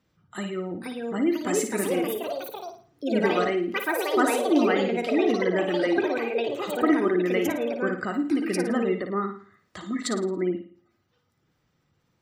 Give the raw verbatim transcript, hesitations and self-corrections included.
ஐயோ வயிறு பசிக்கிறது. இதுவரை பசியின் வழியில் கீழே விழுந்ததில்லை. அப்படி ஒரு நிலை ஒரு கவிஞனுக்கு நிகழ வேண்டுமா? தமிழ் சமூகமே,